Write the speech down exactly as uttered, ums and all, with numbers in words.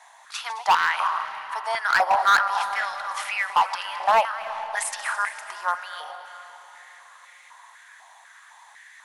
him die, for then I will not be filled with fear by day and night, lest he hurt thee or me.